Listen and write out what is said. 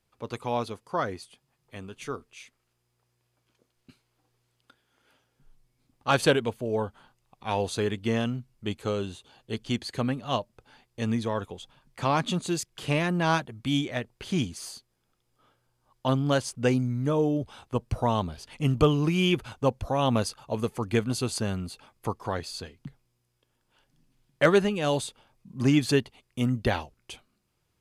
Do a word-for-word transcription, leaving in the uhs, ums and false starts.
but the cause of Christ and the church. I've said it before, I'll say it again because it keeps coming up in these articles. Consciences cannot be at peace unless they know the promise and believe the promise of the forgiveness of sins for Christ's sake. Everything else leaves it in doubt.